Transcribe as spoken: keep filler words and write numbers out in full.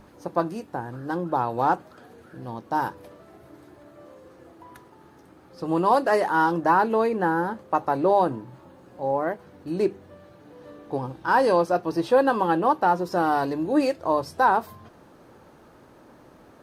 sa pagitan ng bawat nota. Sumunod ay ang daloy na patalon or lip. Kung ang ayos at posisyon ng mga nota so sa limguhit o staff